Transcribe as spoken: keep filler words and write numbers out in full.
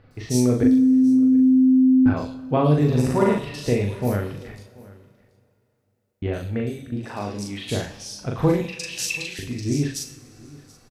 a single bit. While it is important to stay informed, yeah, may be causing you stress. According to the disease